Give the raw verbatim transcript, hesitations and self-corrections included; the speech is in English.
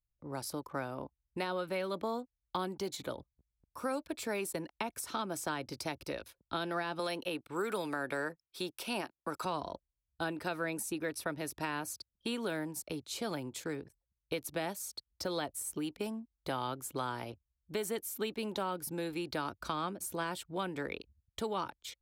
Russell Crowe. Now available on digital. Crowe portrays an ex-homicide detective unraveling a brutal murder he can't recall. Uncovering secrets from his past, he learns a chilling truth. It's best to let sleeping dogs lie. Visit sleeping dogs movie dot com slash Wondery to watch